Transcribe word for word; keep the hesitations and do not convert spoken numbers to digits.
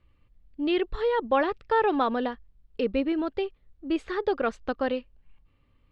ନିର୍ଭୟା ବଳାତ୍କାର ମାମଲା ଏବେ ବି ମୋତେ ବିଷାଦଗ୍ରସ୍ତ କରେ।